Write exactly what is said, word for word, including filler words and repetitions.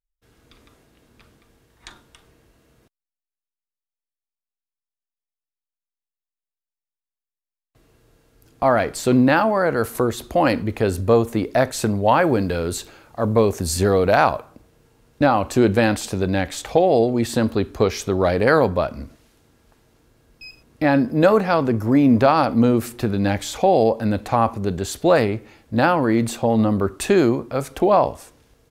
All right, so now we're at our first point because both the X and Y windows are both zeroed out. Now, to advance to the next hole, we simply push the right arrow button. And note how the green dot moved to the next hole and the top of the display now reads hole number two of twelve.